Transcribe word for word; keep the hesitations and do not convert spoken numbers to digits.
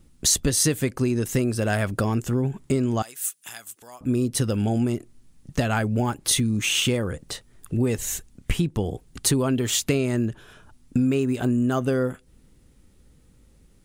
specifically the things that I have gone through in life have brought me to the moment that I want to share it with people to understand maybe another